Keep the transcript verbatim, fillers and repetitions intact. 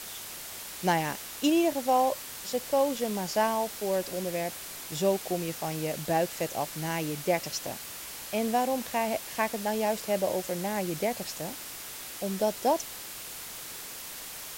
Nou ja, in ieder geval, ze kozen massaal voor het onderwerp zo kom je van je buikvet af na je dertigste. En waarom ga, ga ik het nou juist hebben over na je dertigste? Omdat dat